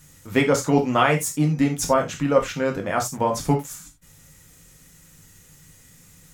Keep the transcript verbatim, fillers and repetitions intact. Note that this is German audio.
Vegas Golden Knights in dem zweiten Spielabschnitt. Im ersten waren es fünf